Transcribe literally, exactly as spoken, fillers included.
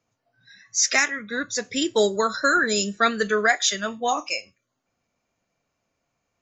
Scattered groups of people were hurrying from the direction of walking.